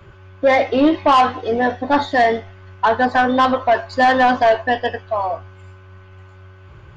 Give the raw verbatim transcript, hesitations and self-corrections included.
They are involved in the production of astronomical journals and periodicals.